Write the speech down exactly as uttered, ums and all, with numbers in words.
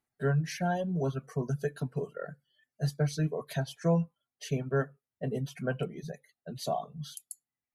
Gernsheim was a prolific composer, especially of orchestral, chamber and instrumental music, and songs.